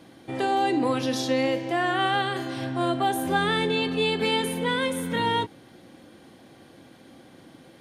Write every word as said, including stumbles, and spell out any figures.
Той можешь это, о посланник небесной страны.